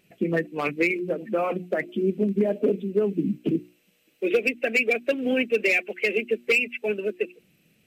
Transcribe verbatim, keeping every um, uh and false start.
aqui mais uma vez, adoro estar aqui. Bom dia a todos os ouvintes. Os ouvintes também gostam muito dela, porque a gente sente quando você